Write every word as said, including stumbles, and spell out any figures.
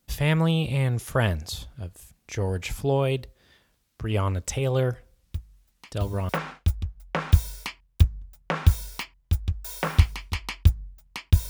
family and friends of George Floyd, Breonna Taylor, Delron.